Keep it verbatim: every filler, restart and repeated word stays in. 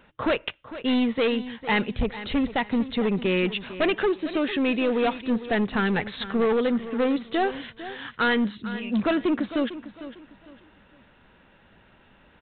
quick, easy, um, it takes two seconds to engage. When it comes to social media, we often spend time like scrolling through stuff, and you've got to think of social